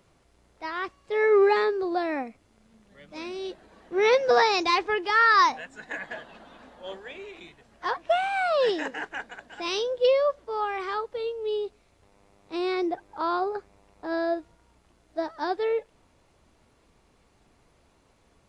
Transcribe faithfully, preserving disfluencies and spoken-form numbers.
Doctor Rumbler. Thank Rimland, I forgot. That's well, read. Okay. Thank you for helping me and all of the other